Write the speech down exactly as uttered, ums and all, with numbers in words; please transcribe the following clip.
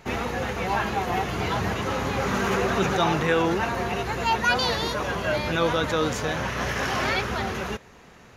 উদ্যম ঢেউ নৌকা চলছে।